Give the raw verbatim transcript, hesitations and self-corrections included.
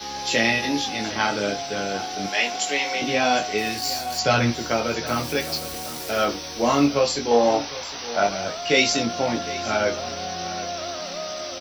change in how the, the, the mainstream media is starting to cover the conflict. Uh, one possible uh, case in point uh,